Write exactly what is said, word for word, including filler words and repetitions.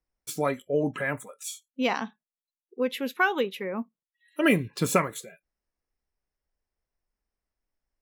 like old pamphlets. Yeah, which was probably true. I mean, to some extent.